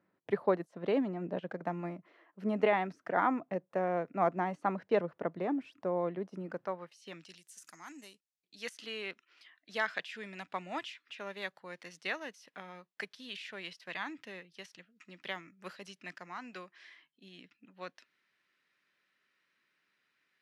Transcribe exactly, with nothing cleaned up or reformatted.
приходит со временем, даже когда мы внедряем Scrum, это ну, одна из самых первых проблем, что люди не готовы всем делиться с командой. Если я хочу именно помочь человеку это сделать, какие еще есть варианты, если не прям выходить на команду и вот